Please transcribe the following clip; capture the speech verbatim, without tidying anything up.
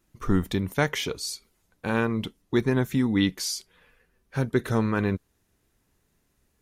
proved infectious, and within a few weeks had become an